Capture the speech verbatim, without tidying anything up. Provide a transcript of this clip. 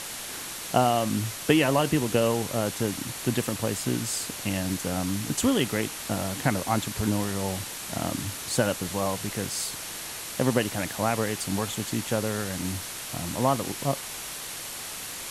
Um, but yeah, a lot of people go uh, to, to different places, and um, it's really a great uh, kind of entrepreneurial um, setup as well, because everybody kind of collaborates and works with each other, and um, a lot of